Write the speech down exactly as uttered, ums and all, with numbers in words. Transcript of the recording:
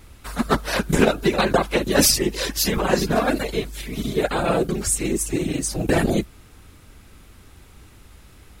de l'intégrale d'Arcadia chez, chez Brajlon. Et puis, euh, donc, c'est, c'est son dernier